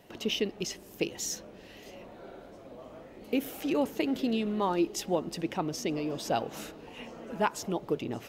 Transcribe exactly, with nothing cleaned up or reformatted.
Competition is fierce. If you're thinking you might want to become a singer yourself, that's not good enough.